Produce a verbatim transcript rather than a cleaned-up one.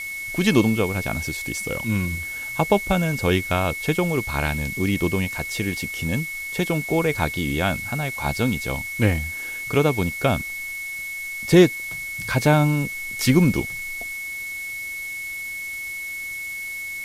굳이 노동조합을 하지 않았을 수도 있어요. 음. 합법화는 저희가 최종으로 바라는 우리 노동의 가치를 지키는 최종 골에 가기 위한 하나의 과정이죠. 네. 그러다 보니까 제 가장 지금도